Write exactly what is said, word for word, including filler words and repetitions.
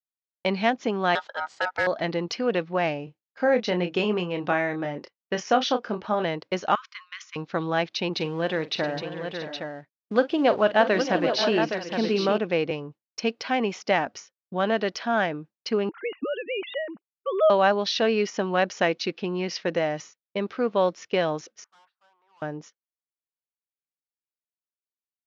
enhancing life in a simple and intuitive way. Courage in a gaming environment. The social component is often missing from life-changing literature. Looking at what others have achieved can be motivating. Take tiny steps, one at a time, to increase motivation. Below I will show you some websites you can use for this. Improve old skills, slash learn new ones.